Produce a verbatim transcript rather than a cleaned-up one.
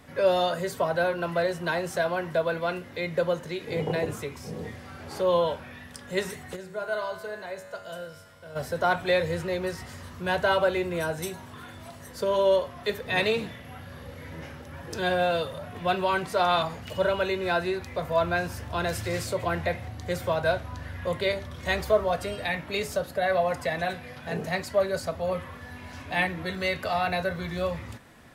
Uh, his father number is nine seven one one eight three three eight nine six. So his his brother also a nice uh, uh, sitar player. His name is Mehtab Ali Niazi. So if any uh, one wants uh, Khurram Ali Niazi's performance on a stage, so contact his father. Okay, thanks for watching and please subscribe our channel and thanks for your support, and we'll make another video